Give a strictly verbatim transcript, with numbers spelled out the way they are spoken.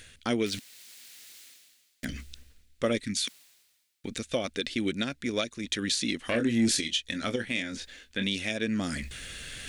I was him, but I consoled with the thought that he would not be likely to receive harder usage in other hands than he had in mine.